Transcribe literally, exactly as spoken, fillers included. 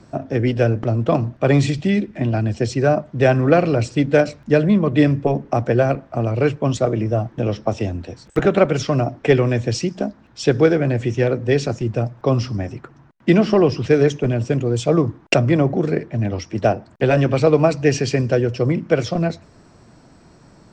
evita el plantón, para insistir en la necesidad de anular las citas y al mismo tiempo apelar a la responsabilidad de los pacientes. Porque otra persona que lo necesita se puede beneficiar de esa cita con su médico. Y no solo sucede esto en el centro de salud, también ocurre en el hospital. El año pasado más de sesenta y ocho mil personas